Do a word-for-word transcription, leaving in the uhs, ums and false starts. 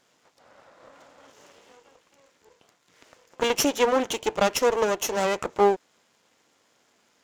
включите мультики про черного человека паука